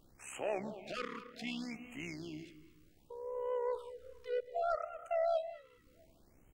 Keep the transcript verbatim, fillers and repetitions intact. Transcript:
Son partiti. Oh, che porco!